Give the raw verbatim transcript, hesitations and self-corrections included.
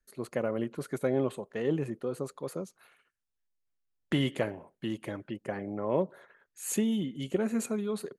los caramelitos que están en los hoteles y todas esas cosas, pican, pican, pican, ¿no? Sí, y gracias a Dios,